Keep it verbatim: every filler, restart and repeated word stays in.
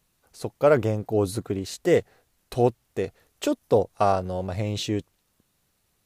そっから原稿作りして撮って、ちょっとあの、まあ、編集